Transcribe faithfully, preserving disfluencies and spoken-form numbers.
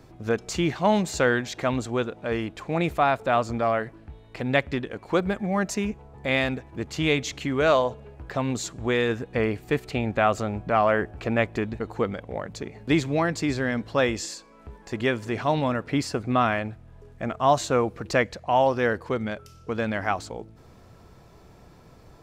The T-Home Surge comes with a twenty-five thousand dollar connected equipment warranty, and the T H Q L comes with a fifteen thousand dollar connected equipment warranty. These warranties are in place to give the homeowner peace of mind and also protect all of their equipment within their household.